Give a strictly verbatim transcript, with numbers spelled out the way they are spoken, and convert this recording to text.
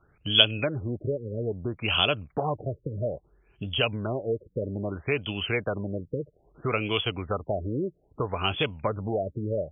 London Heathrow ہوائی اڈے کی حالت بہت خستہ ہے۔ جب میں ایک ٹرمینل سے دوسرے ٹرمینل تک سرنگوں سے گزرتا ہوں تو وہاں سے بدبو آتی ہے۔